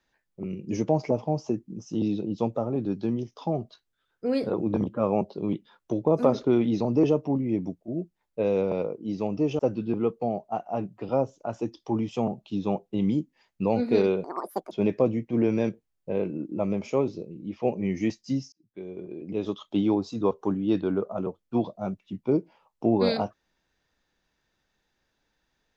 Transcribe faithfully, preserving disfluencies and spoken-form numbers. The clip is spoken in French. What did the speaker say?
Hum, Je pense que la France, c'est- c'est- ils ils ont parlé de deux mille trente Oui. euh, ou deux mille quarante, oui. Pourquoi? Parce Mhm. qu'ils ont déjà pollué beaucoup. Euh, ils ont déjà de développement à- à- grâce à cette pollution qu'ils ont émis. Donc, Mhm. euh, ce n'est pas du tout le même, euh, la même chose. Ils font une justice que les autres pays aussi doivent polluer de le- à leur tour un petit peu pour euh, Mm.